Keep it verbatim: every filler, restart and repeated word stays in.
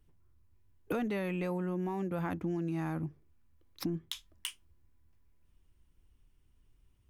ɗo nder lewru mawndu ha duniyaaru. Mm.